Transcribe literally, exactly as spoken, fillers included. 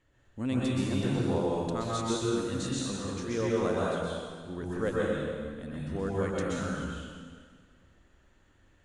Running to the end of the wall, Tom stood for an instant over the trio of lads who were threatening and implored by turns.